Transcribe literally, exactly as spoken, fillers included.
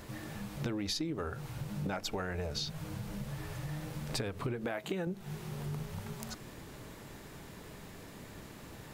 the receiver, that's where it is. To put it back in,